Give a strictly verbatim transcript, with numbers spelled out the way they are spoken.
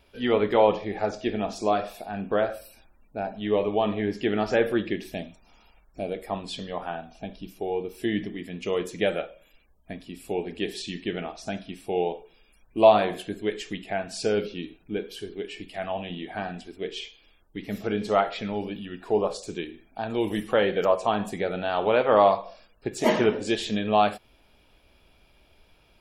You are the God who has given us life and breath, that you are the one who has given us every good thing uh, that comes from your hand. Thank you for the food that we've enjoyed together. Thank you for the gifts you've given us. Thank you for lives with which we can serve you, lips with which we can honour you, hands with which we can put into action all that you would call us to do. And Lord, we pray that our time together now, whatever our particular position in life,